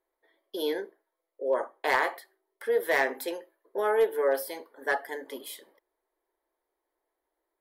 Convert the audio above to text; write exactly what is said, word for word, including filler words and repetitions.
in or at preventing or reversing the condition.